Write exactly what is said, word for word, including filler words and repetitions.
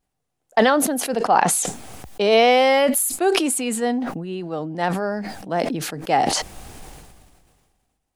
Announcements for the class. It's spooky season. We will never let you forget.